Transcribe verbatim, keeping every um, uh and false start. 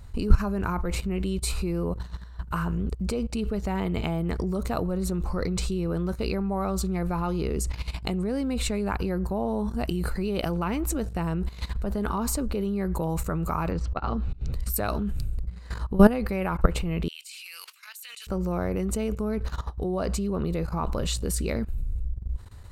you have an opportunity to um, dig deep within and look at what is important to you and look at your morals and your values and really make sure that your goal that you create aligns with them, but then also getting your goal from God as well. So what a great opportunity to press into the Lord and say, Lord, what do you want me to accomplish this year?